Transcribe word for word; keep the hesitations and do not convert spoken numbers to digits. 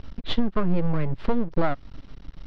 for him when full blown.